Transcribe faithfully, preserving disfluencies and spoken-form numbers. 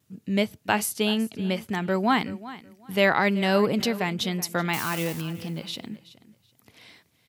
Myth busting, myth number one. There are no interventions for my autoimmune condition.